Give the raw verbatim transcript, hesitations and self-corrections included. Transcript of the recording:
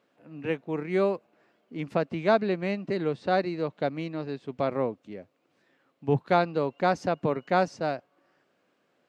recurrió infatigablemente los áridos caminos de su parroquia, buscando casa por casa